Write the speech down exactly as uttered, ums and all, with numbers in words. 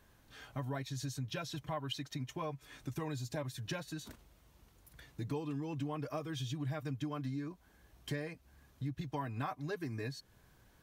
of righteousness and justice. Proverbs sixteen twelve, the throne is established through justice. The golden rule, do unto others as you would have them do unto you. Okay? You people are not living this.